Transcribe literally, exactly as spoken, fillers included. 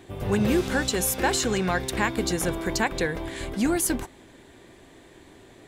When you purchase specially marked packages of Protector, you are supporting